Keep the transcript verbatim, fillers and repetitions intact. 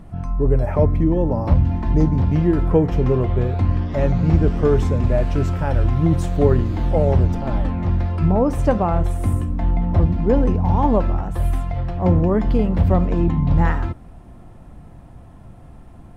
We're going to help you along, maybe be your coach a little bit, and be the person that just kind of roots for you all the time. Most of us, or really all of us, are working from a map.